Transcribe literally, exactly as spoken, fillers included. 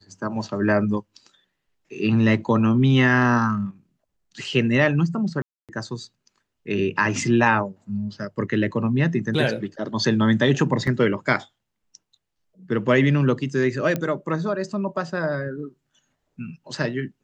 estamos hablando en la economía general, no estamos hablando de casos eh, aislados, ¿no? O sea, porque la economía te intenta claro. explicar, no sé, el noventa y ocho por ciento de los casos. Pero por ahí viene un loquito y dice, oye, pero profesor, esto no pasa... O sea, yo,